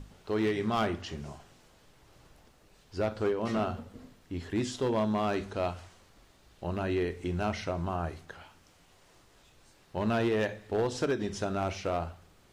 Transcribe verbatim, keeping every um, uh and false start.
to je i majčino. Zato je ona i Hristova majka, ona je i naša majka. Ona je posrednica naša